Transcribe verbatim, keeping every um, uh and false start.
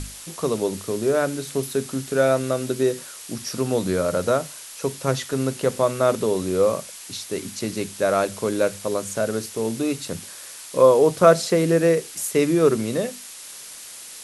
Çok kalabalık oluyor. Hem de sosyo-kültürel anlamda bir uçurum oluyor arada. Çok taşkınlık yapanlar da oluyor. İşte içecekler, alkoller falan serbest olduğu için. O, o tarz şeyleri seviyorum yine.